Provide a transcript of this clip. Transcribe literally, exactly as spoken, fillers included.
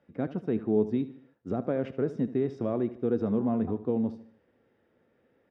V káčacej chôdzi zapájaš presne tie svaly, ktoré za normálnych okolností